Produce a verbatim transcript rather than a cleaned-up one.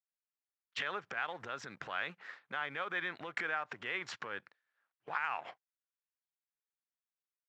Khalif Battle doesn't play. Now, I know they didn't look good out the gates, but wow.